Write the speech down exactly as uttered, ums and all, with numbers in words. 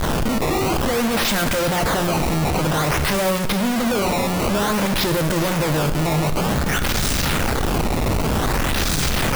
Playing this chapter without some reference to the device, allowing to whom the world long imputed the wonder work of normal thought.